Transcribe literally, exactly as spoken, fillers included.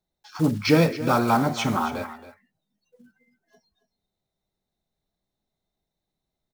Fugge dalla nazionale.